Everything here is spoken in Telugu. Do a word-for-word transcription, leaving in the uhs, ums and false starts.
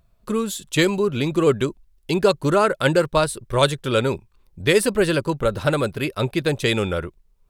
సంక్రూజ్ చేంబూర్ లింక్ రోడ్డు, ఇంకా కురార్ అండర్ పాస్ ప్రాజెక్టులను దేశ ప్రజలకు ప్రధానమంత్రి అంకితం చేయనున్నారు.